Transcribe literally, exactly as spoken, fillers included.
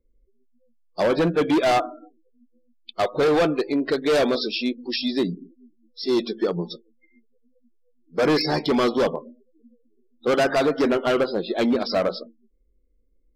a wajen ɗabi'a akwai wanda in ka gaya masa shi fushi zai yi sai ya tafi abunsa bare sake ma zuwa ba saboda kaga kenan an rasa shi an yi asararsa